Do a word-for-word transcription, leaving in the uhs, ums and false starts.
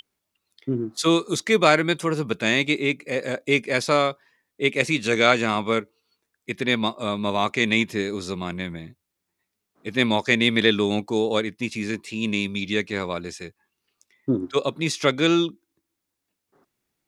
हुँ, हुँ। सो उसके बारे में थोड़ा-सा बताएँ कि एक ए अ, एक ऐसा एक ऐसी जगह जहाँ पर इतने म अ, मौक़े नहीं थे उस ज़माने में, इतने मौक़े नहीं मिले लोगों को और इतनी चीज़ें थी नहीं मीडिया के हवाले से। हुँ, हुँ। तो अपनी स्ट्रगल